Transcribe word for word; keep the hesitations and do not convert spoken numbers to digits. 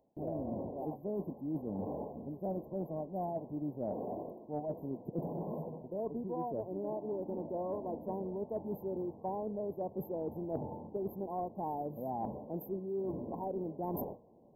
Yeah, it's very confusing. He's trying to explain something like, nah, I have a T V show. Well, what's the There are people on the internet who are going to go, like, try and look up your city, find those episodes in the basement archives, yeah, and see you hiding in dumpsters.